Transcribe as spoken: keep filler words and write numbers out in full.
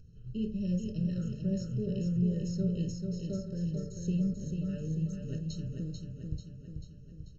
It has an alfresco area, so it's proper same for violins, but cheaper.